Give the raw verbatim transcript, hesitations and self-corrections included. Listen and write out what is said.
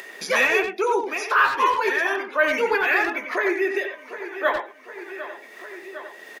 Man, dude, man, stop it, man. Crazy, you women think crazy as it. Bro.